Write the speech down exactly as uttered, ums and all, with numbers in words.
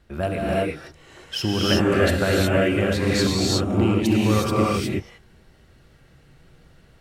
Välipäivä. Suurlähettiläspäivä ja siis niistä korosti.